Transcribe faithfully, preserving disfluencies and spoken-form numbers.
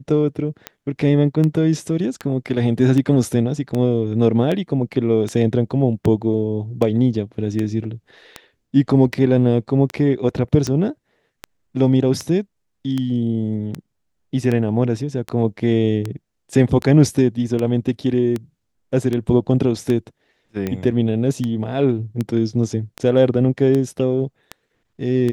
todo otro, porque a mí me han contado historias como que la gente es así como usted, ¿no? Así como normal y como que lo, se entran como un poco vainilla, por así decirlo. Y como que de la nada, como que otra persona lo mira a usted y, y se le enamora, ¿sí? O sea, como que se enfoca en usted y solamente quiere hacer el poco contra usted y Sí. terminan así mal. Entonces, no sé. O sea, la verdad nunca he estado